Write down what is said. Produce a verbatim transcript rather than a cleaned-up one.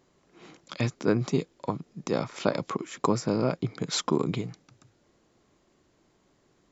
as the day of their flight approached Gonzalo emailed school again